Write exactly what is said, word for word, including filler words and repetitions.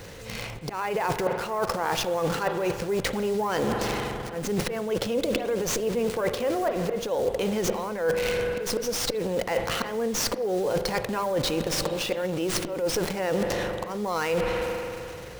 died after a car crash along Highway three twenty-one. Friends and family came together this evening for a candlelight vigil in his honor. This was a student at Highland School of Technology, the school sharing these photos of him online.